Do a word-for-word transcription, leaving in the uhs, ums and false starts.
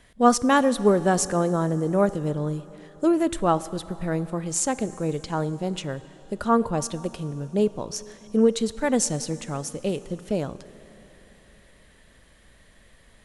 Whilst matters were thus going on in the north of Italy, Louis the twelfth was preparing for his second great Italian venture, the conquest of the Kingdom of Naples, in which his predecessor Charles the eighth had failed.